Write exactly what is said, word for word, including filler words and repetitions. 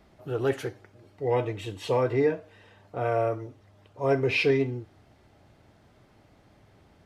the electric windings inside here. Um, I machine